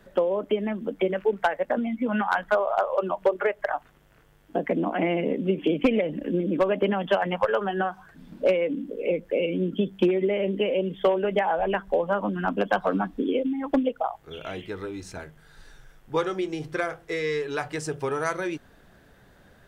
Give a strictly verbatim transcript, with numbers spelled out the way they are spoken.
Todo tiene tiene puntaje también si uno alza o, o no con retraso. O sea que no es difícil. Mi hijo que tiene ocho años por lo menos eh, eh, eh, insistirle en que él solo ya haga las cosas con una plataforma así es medio complicado. Hay que revisar. Bueno, ministra, eh, las que se fueron a revisar